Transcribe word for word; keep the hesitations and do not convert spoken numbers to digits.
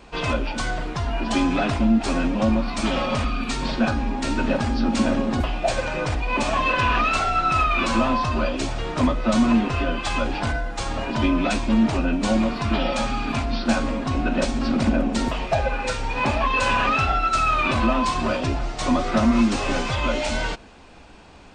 Explosion is being likened to an enormous jaw slamming in the depths of hell. The blast wave from a thermonuclear explosion is being likened to an enormous jaw slamming in the depths of hell. The blast wave from a thermonuclear explosion